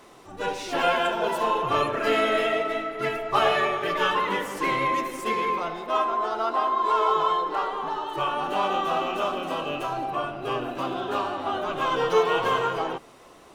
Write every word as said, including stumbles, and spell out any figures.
The shepherds over brig, with pipe and gun with sing, with singing la la la la la la la la la la la la la la la la la la la la la la la.